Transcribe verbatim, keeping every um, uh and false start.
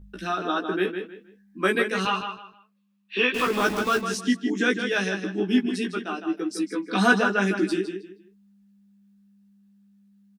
था रात में, मैंने कहा हे परमात्मा जिसकी पूजा किया है तो वो भी मुझे बता दे, कम से कम कहाँ जाना है तुझे।